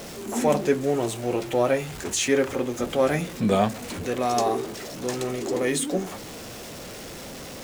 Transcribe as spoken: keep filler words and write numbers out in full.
foarte bună zburătoare, cât și reproducătoare. Da. De la domnul Nicolaescu.